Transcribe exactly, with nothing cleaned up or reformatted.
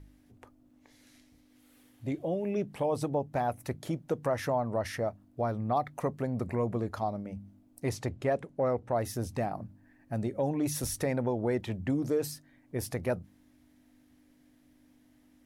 The only plausible path to keep the pressure on Russia while not crippling the global economy is to get oil prices down. And the only sustainable way to do this is to get